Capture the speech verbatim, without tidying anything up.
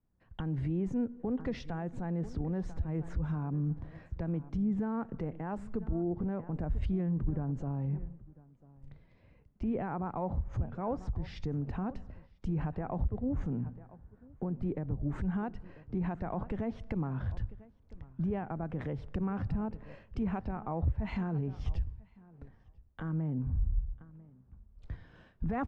an Wesen und Gestalt seines Sohnes teilzuhaben, damit dieser der Erstgeborene unter vielen Brüdern sei. Die er aber auch vorausbestimmt hat, die hat er auch berufen. Und die er berufen hat, die hat er auch gerecht gemacht. Die er aber gerecht gemacht hat, die hat er auch verherrlicht. Amen. Wer